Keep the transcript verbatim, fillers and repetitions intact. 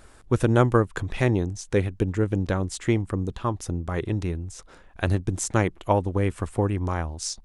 With a number of companions, they had been driven downstream from the Thompson by Indians, and had been sniped all the way for forty miles.